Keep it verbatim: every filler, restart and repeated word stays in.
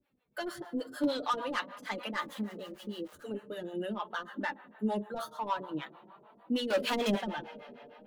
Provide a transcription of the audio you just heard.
ก็คือ คือออยไม่อยากใช้กระดาษแค่นั้นเองพี่ คือมันเปลือง นึกออกเปล่า? แบบงบละคร อย่างเงี้ย มีอยู่แค่นี้ แต่แบบ